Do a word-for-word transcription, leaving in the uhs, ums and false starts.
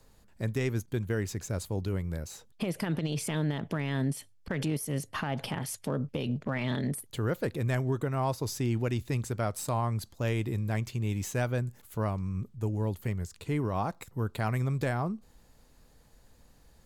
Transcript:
And Dave has been very successful doing this. His company, Sound That Brands, produces podcasts for big brands. Terrific. And then we're going to also see what he thinks about songs played in nineteen eighty-seven from the world famous K-Rock. We're counting them down.